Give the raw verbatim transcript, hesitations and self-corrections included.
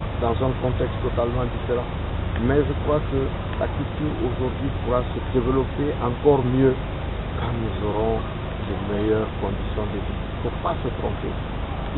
dans un contexte totalement différent. Mais je crois que la culture aujourd'hui pourra se développer encore mieux quand nous aurons de meilleures conditions de vie. Il ne faut pas se tromper.